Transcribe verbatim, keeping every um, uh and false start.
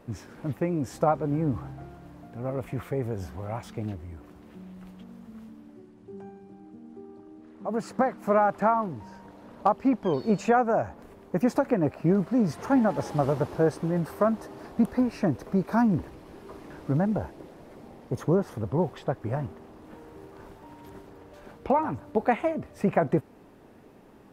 And things start anew. There are a few favours we're asking of you. A respect for our towns, our people, each other. If you're stuck in a queue, please try not to smother the person in front. Be patient, be kind. Remember, it's worse for the bloke stuck behind. Plan, book ahead, seek out different